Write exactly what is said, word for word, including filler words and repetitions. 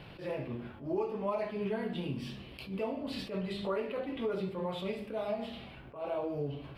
Por exemplo, o outro mora aqui nos Jardins. Então o sistema Discord captura as informações e traz para o